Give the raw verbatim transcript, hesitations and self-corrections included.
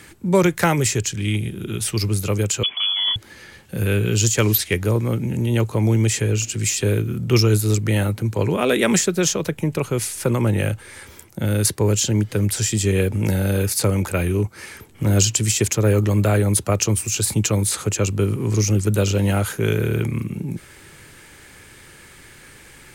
borykamy się, czyli służby zdrowia czy życia ludzkiego. No, nie, nie okłamujmy się, rzeczywiście dużo jest do zrobienia na tym polu, ale ja myślę też o takim trochę fenomenie społecznym i tym, co się dzieje w całym kraju. Rzeczywiście wczoraj oglądając, patrząc, uczestnicząc chociażby w różnych wydarzeniach,